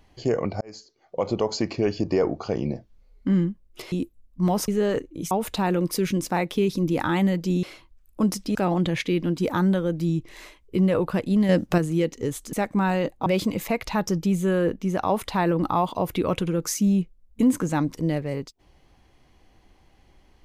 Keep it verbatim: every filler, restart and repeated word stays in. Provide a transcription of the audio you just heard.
und heißt Orthodoxe Kirche der Ukraine. Mhm. Die Moskau, diese Aufteilung zwischen zwei Kirchen, die eine, die und die untersteht und die andere, die in der Ukraine basiert ist. Sag mal, welchen Effekt hatte diese, diese Aufteilung auch auf die Orthodoxie insgesamt in der Welt?